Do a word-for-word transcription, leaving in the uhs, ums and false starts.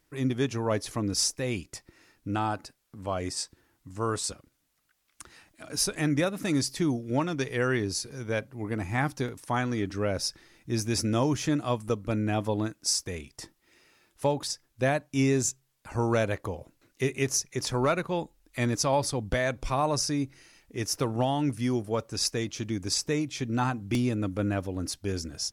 individual rights from the state, not vice versa. So, and the other thing is, too, one of the areas that we're going to have to finally address is this notion of the benevolent state. Folks, that is heretical. It, it's it's heretical, and it's also bad policy. It's the wrong view of what the state should do. The state should not be in the benevolence business.